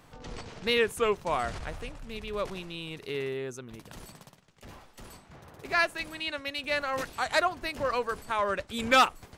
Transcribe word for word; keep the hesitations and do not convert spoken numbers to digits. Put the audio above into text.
Made it so far. I think maybe what we need is a minigun. You guys think we need a minigun? Or I, I don't think we're overpowered enough